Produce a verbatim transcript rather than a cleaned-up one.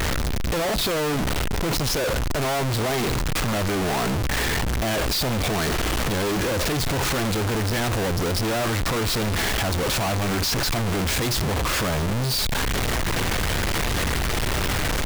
it also puts us at an arm's length from everyone at some point. You know, uh, Facebook friends are a good example of this. The average person has, what, five hundred, six hundred Facebook friends.